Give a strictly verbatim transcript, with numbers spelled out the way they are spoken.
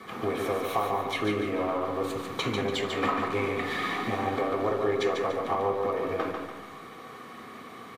with uh, five on three uh, with uh, two minutes remaining in the game. And uh, what a great job by the power play there.